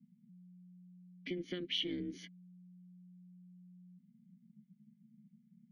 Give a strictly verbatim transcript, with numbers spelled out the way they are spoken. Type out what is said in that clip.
consumptions.